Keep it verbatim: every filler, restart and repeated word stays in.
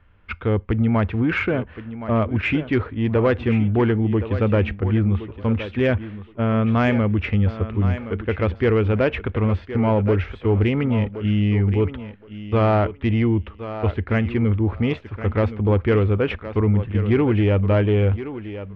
поднимать выше, поднимать учить выше, их и давать им более глубокие задачи по бизнесу, в том числе э, найм и обучение сотрудников. Это как раз первая задача, которая у нас отнимала больше всего времени, и вот за период после карантинных двух месяцев как раз это была первая задача, которую мы делегировали и отдали